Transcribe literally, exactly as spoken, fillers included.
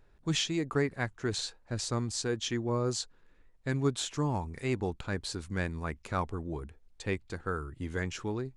Was she a great actress, as some said she was? And would strong, able types of men like Cowperwood take to her eventually?